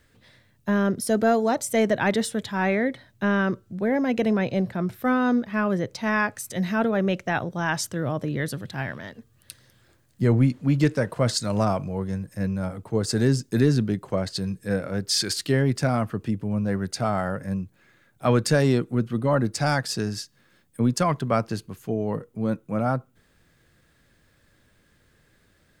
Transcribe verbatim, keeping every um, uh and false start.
Um, so, Bo, let's say that I just retired. Um, where am I getting my income from? How is it taxed? And how do I make that last through all the years of retirement? Yeah, we, we get that question a lot, Morgan. And, uh, of course, it is it is a big question. Uh, it's a scary time for people when they retire. And I would tell you, with regard to taxes, and we talked about this before, when, when I